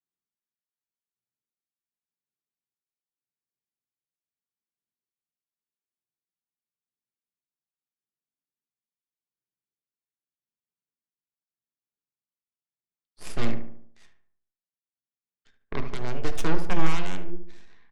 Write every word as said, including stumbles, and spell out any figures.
Sí. Ojalá, de hecho, se lo hagan